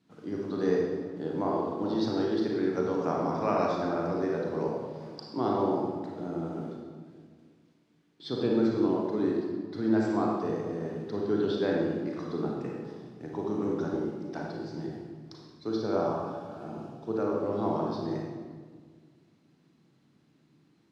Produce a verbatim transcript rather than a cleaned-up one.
いうことで、えー、まあおじいさんが許してくれるかどうか、まあ、ハラハラしながら訪ねたところ、まああの、うん、書店の人の取り取りなしもあって、えー、東京女子大に行くことになって、えー、国文科に行ったというですね。そしたら幸太郎の班はですね、